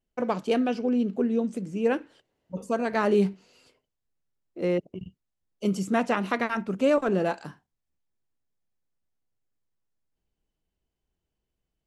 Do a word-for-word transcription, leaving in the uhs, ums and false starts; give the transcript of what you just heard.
أربع أيام مشغولين كل يوم في جزيرة بتفرج عليها. آه، انت سمعتي عن حاجة عن تركيا ولا لا؟